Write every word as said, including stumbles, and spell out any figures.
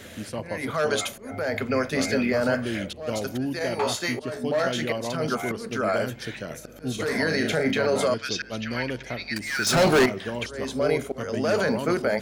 Community Harvest Food Bank of Northeast Indiana launched the fifth annual statewide March Against Hunger Food Drive. Straight year, the Attorney General's office has joined Hungry to raise money for eleven food banks.